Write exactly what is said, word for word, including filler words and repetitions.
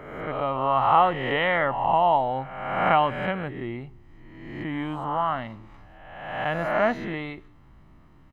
Well, how dare Paul tell Timothy to use wine? And especially